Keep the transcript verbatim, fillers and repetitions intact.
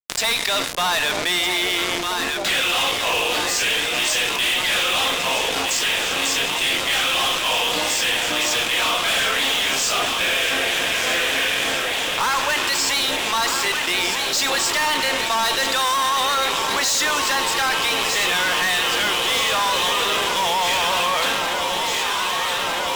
Take a bite of me. Get along, ho, Cindy, Cindy, get along, ho, Cindy, Cindy, get along, ho, Cindy, Cindy, I'll marry you someday. I went to see my Cindy, she was standing by the door, with shoes and stockings in her hands, her feet all over the floor.